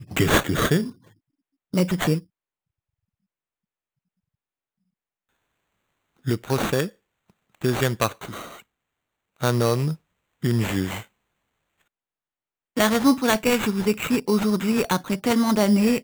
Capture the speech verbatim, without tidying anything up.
Qu'est-ce que c'est? La dit-il. Le procès, deuxième partie. Un homme, une juge. La raison pour laquelle je vous écris aujourd'hui, après tellement d'années,